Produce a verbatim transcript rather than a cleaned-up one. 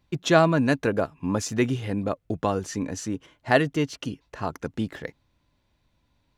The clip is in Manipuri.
ꯆꯥꯝꯃ ꯅꯠꯇ꯭ꯔꯒ ꯃꯁꯤꯗꯒꯤ ꯍꯦꯟꯕ ꯎꯄꯥꯜꯁꯤꯡ ꯑꯁꯤ ꯍꯦꯔꯤꯇꯦꯖꯀꯤ ꯊꯥꯛꯇ ꯄꯤꯈ꯭ꯔꯦ꯫